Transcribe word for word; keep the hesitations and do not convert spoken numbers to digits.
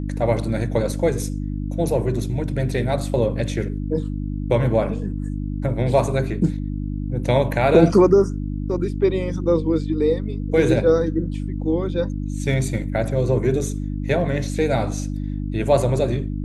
que estava ajudando a recolher as coisas, com os ouvidos muito bem treinados, falou: é tiro, vamos embora, vamos vazar daqui. Então o cara. Com toda, toda a experiência das ruas de Leme, pois ele é. já identificou, já. Sim, sim, o cara tem os ouvidos realmente treinados. E vazamos ali.